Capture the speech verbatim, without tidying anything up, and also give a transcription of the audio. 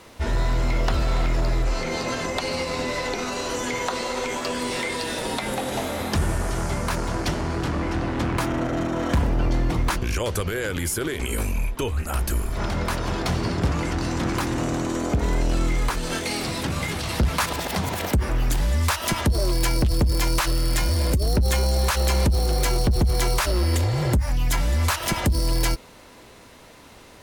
J B L Selenium, Tornado.